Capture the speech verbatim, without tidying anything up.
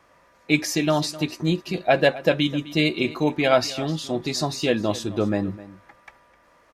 Excellence technique, adaptabilité et coopération sont essentielles dans ce domaine.